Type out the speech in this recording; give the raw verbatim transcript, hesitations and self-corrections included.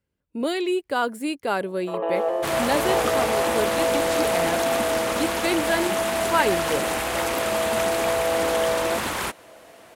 مٲلی کاغذی کاروٲیی پٮ۪ٹھ نظر تھونہٕ خٲطرٕ تہِ چھُ ایپ یِتھ کٔنۍ زَن فایل بوے۔